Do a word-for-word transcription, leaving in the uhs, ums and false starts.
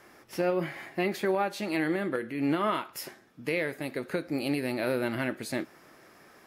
So, thanks for watching, and remember, do not dare think of cooking anything other than one hundred percent